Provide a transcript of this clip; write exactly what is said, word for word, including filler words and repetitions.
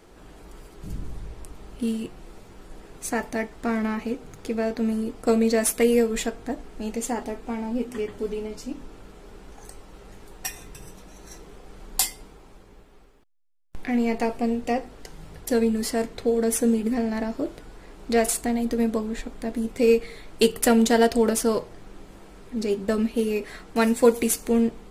ही सात आठ पानं आहेत, किंवा तुम्ही कमी जास्तही घेऊ शकता. मी इथे सात आठ पानं घेतली आहेत पुदिन्याची. आणि आता आपण त्यात चवीनुसार थोडंसं मीठ घालणार आहोत, जास्त नाही. तुम्ही बघू शकता मी इथे एक चमचाला थोडंसं, म्हणजे एकदम हे वन फोर्थ टीस्पून